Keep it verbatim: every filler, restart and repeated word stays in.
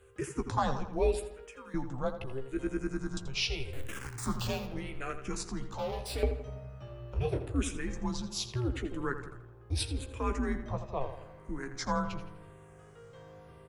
If the pilot was the material director of this machine, for can we not justly call it so? Another personage was its spiritual director. This was Padre Pata, who had charge of